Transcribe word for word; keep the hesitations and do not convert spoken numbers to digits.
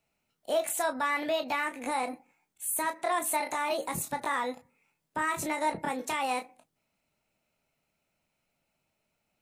एक सौ बानवे डाकघर, सत्रह सरकारी अस्पताल, पांच नगर पंचायत,